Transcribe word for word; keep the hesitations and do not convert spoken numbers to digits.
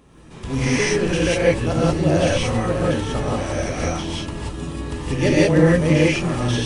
We should expect nothing less from our present podcast. To get more information on this